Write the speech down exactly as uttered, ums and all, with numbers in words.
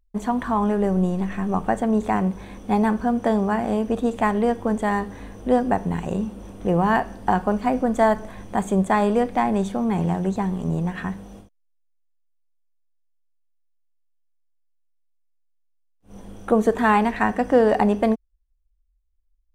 ช่องท้องเร็วๆนี้นะคะหมอก็จะมีการแนะนำเพิ่มเติมว่าวิธีการเลือกควรจะเลือกแบบไหนหรือว่าคนไข้ควรจะตัดสินใจเลือกได้ในช่วงไหนแล้วหรือยังอย่างนี้นะคะกลุ่มสุดท้ายนะคะก็คืออันนี้เป็น